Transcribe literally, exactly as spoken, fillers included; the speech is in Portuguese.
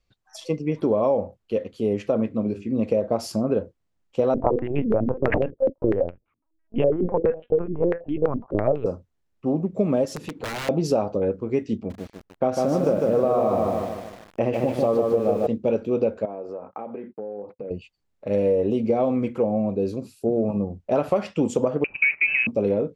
assistente virtual, que é, que é justamente o nome do filme, né? Que é a Cassandra, que ela tá ligada para essa pessoa. E aí acontece todo dia aqui na casa, tudo começa a ficar bizarro, tá ligado? Porque, tipo, Cassandra, ela é responsável pela temperatura da casa, abre portas, é, ligar um micro-ondas, um forno. Ela faz tudo, só baixa, tá ligado?